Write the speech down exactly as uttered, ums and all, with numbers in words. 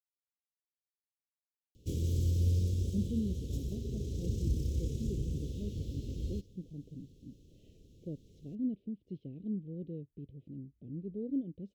Komponierte er Hauptvertreibungen der jüdischen Bevölkerung der größten Komponisten. Vor zweihundertfünfzig Jahren wurde Beethoven in Bonn geboren und deshalb